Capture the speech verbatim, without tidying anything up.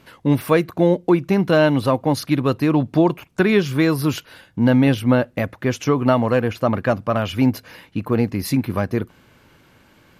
Um feito com oitenta anos ao conseguir bater o Porto três vezes na mesma época. Este jogo na Amoreira está marcado para as vinte e quarenta e cinco e vai ter